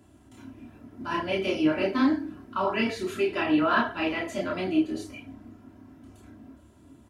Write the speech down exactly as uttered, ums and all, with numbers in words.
Barnetegi horretan, haurrek sufrikarioak pairatzen omen dituzte.